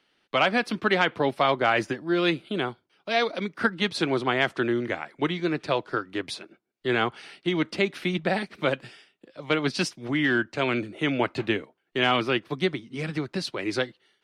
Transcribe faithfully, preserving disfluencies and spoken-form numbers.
But I've had some pretty high-profile guys that really, you know, like I, I mean, Kirk Gibson was my afternoon guy. What are you going to tell Kirk Gibson? You know, he would take feedback, but but it was just weird telling him what to do. You know, I was like, well, Gibby, you got to do it this way. And he's like,